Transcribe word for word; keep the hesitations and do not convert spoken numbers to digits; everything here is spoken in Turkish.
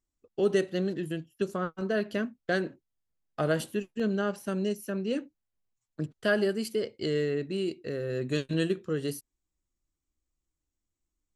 O depremin üzüntüsü falan derken ben araştırıyorum ne yapsam ne etsem diye. İtalya'da işte e, bir e, gönüllülük projesi